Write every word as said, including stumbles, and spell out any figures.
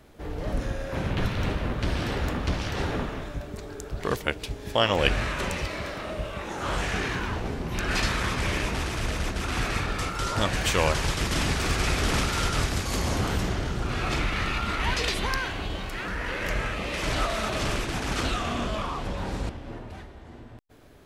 Perfect. Finally. Oh, joy.